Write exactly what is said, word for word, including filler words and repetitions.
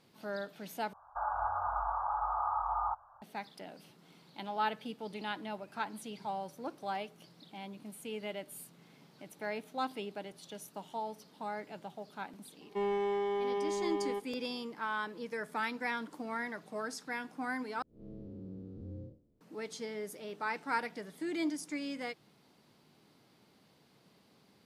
for, for several effective. And a lot of people do not know what cottonseed hulls look like, and you can see that it's it's very fluffy, but it's just the hulls part of the whole cottonseed. In addition to feeding um, either fine ground corn or coarse ground corn, we also, which is a byproduct of the food industry that